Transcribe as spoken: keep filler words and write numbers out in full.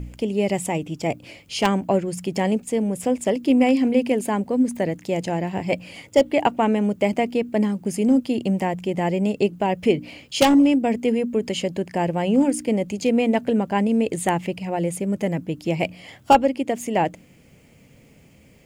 के लिए रसाई दी जाए। शाम और रूस की जानिब से मुसलसल कीमियाई हमले के इल्जाम को मुस्तरद किया जा रहा है, जबकि अक़वाम मुत्तहिदा के पनाह गुज़ीनों की इमदाद के इदारे ने एक बार फिर शाम में बढ़ते हुए पुरतशद्दुद कार्रवाइयों और उसके नतीजे में नकल मकानी में इजाफे के हवाले से मुतनब्बे किया है। खबर की तफसीलात।